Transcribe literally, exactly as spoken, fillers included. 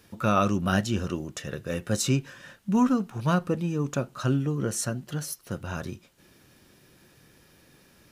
का अरू माझीहरू उठेर गएपछि बुढो भूमा पनि एउटा खल्लो र सन्त्रस्त भारी